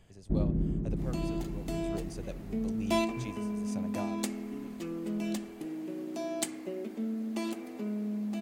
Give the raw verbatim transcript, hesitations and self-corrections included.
as well. Uh, the purpose of the book was written so that we would believe that Jesus is the Son of God.